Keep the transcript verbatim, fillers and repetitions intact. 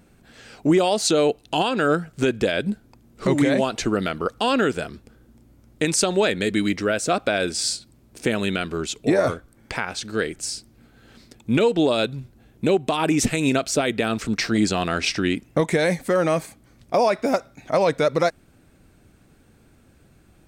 We also honor the dead who okay. we want to remember. Honor them in some way. Maybe we dress up as family members or yeah. past greats. No blood, no bodies hanging upside down from trees on our street. Okay, fair enough. I like that. I like that, but I